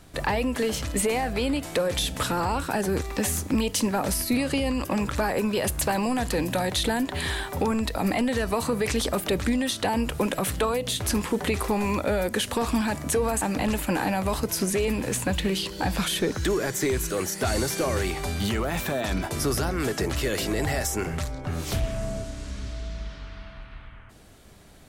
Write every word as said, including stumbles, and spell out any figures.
Eigentlich sehr wenig Deutsch sprach. Also das Mädchen war aus Syrien und war irgendwie erst zwei Monate in Deutschland und am Ende der Woche wirklich auf der Bühne stand und auf Deutsch zum Publikum äh, gesprochen hat. Sowas am Ende von einer Woche zu sehen, ist natürlich einfach schön. Du erzählst uns deine Story. U F M. Zusammen mit den Kirchen in Hessen.